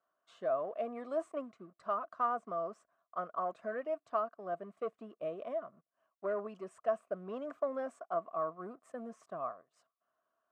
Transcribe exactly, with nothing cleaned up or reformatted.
show, and you're listening to Talk Cosmos on Alternative Talk eleven fifty A M, where we discuss the meaningfulness of our roots in the stars.